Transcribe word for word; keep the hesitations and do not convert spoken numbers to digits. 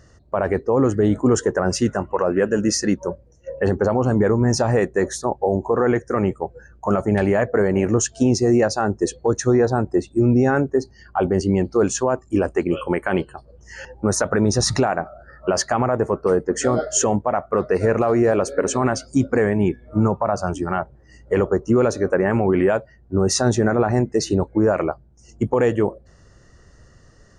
para que todos los vehículos que transitan por las vías del distrito les empezamos a enviar un mensaje de texto o un correo electrónico con la finalidad de prevenirlos quince días antes, ocho días antes y un día antes al vencimiento del SWAT y la técnico-mecánica. Nuestra premisa es clara: las cámaras de fotodetección son para proteger la vida de las personas y prevenir, no para sancionar. El objetivo de la Secretaría de Movilidad no es sancionar a la gente, sino cuidarla. Y por ello,